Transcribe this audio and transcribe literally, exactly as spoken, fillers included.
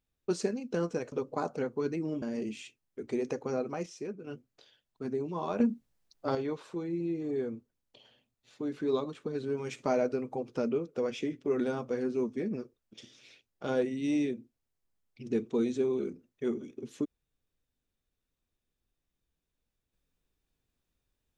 Você nem tanto, né? Quando eu quatro, eu acordei uma, mas eu queria ter acordado mais cedo, né? Acordei uma hora, aí eu fui, fui, fui logo, tipo, resolver umas paradas no computador, tava cheio de problema pra resolver, né? Aí depois eu, eu, eu fui